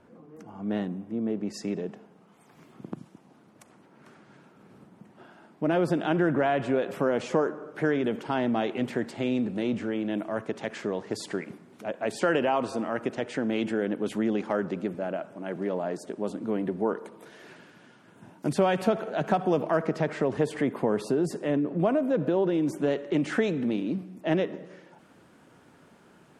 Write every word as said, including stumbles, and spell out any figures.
Amen. You may be seated. When I was an undergraduate, for a short period of time, I entertained majoring in architectural history. I, I started out as an architecture major, and it was really hard to give that up when I realized it wasn't going to work. And so I took a couple of architectural history courses, and one of the buildings that intrigued me, and it